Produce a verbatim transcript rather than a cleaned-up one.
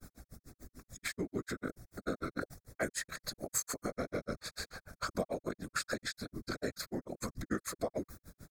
would uitzicht of uh, gebouwen in Oegstgeest direct worden op een buurt verbouwd.